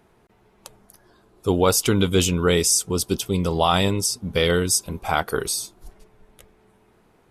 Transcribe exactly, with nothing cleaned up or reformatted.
The Western Division race was between the Lions, Bears, and Packers.